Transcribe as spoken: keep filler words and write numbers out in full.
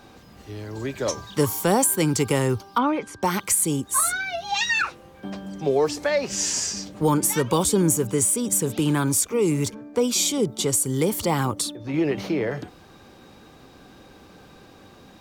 Here we go. The first thing to go are its back seats. Oh, yeah! More space. Once the bottoms of the seats have been unscrewed, they should just lift out. The unit here